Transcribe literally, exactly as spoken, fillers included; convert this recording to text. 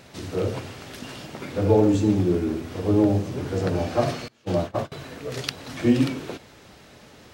D'abord l'usine de Renault de Casablanca, puis